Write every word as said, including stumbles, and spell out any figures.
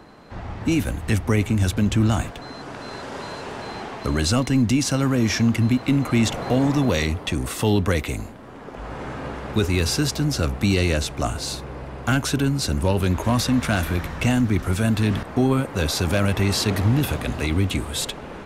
even if braking has been too light. The resulting deceleration can be increased all the way to full braking. With the assistance of B A S Plus, accidents involving crossing traffic can be prevented or their severity significantly reduced.